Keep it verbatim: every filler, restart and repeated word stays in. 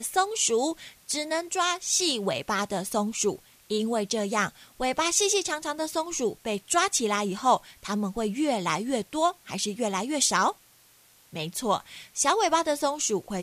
松鼠只能抓细尾巴的松鼠，因为这样尾巴细细长长的松鼠被抓起来以后，它们会越来越多还是越来越少？没错，小尾巴的松鼠会